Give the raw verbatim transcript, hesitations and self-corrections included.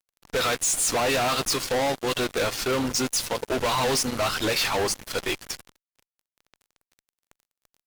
Bereits zwei Jahre zuvor wurde der Firmensitz von Oberhausen nach Lechhausen verlegt.